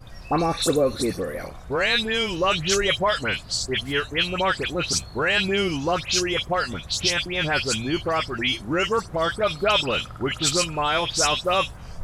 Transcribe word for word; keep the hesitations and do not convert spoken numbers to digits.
I'm off the road, Gabriel. Brand new luxury apartments. If you're in the market, listen. Brand new luxury apartments. Champion has a new property, River Park of Dublin, which is a mile south of